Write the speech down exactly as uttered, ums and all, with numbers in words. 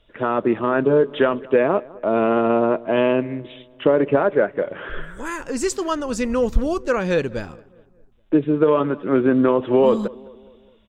car behind her, jumped out, uh, and tried to carjack her. Wow. Is this the one that was in North Ward that I heard about? This is the one that was in North Ward.